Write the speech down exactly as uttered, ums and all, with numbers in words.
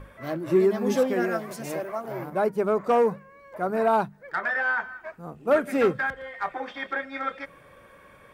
Ne, že nemůžou jít naraz, by se servali. Dajte velkou, kamera. Kamera, no, vlci. A pouštěj první vlky.